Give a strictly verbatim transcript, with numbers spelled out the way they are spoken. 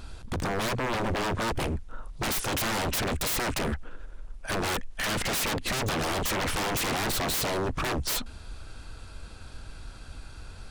But the label on the white ribbon lists the geology of the filter, and that after feed cube the knowledge refers to also solid prints.